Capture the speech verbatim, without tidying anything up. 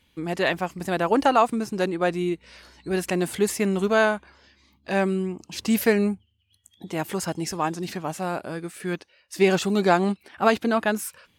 Man hätte einfach ein bisschen weiter runterlaufen müssen, dann über die über das kleine Flüsschen rüber ähm, stiefeln. Der Fluss hat nicht so wahnsinnig viel Wasser äh, geführt. Es wäre schon gegangen. Aber ich bin auch ganz